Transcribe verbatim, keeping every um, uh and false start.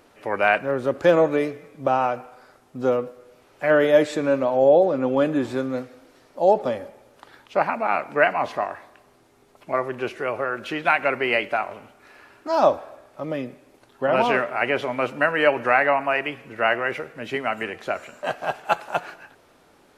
for that. There's a penalty by the aeration in the oil, and the wind is in the oil pan. So how about Grandma's car? What if we just drill her? She's not going to be eight thousand. No. I mean, Grandma? I guess unless, remember the old drag-on lady, the drag racer? I mean, she might be the exception.